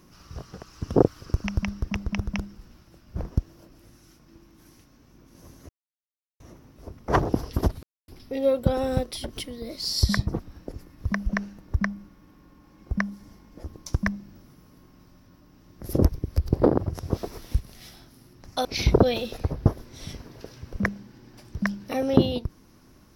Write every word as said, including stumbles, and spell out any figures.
We're going to do this. Oh, wait. I mean,